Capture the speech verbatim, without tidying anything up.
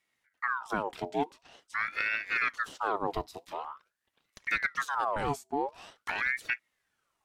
Kredit. Verehrte Fragen dazu. Da gibt es am meisten.